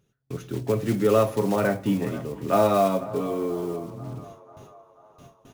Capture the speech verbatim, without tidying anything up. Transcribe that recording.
nu știu, contribuie la formarea tinerilor, la uh,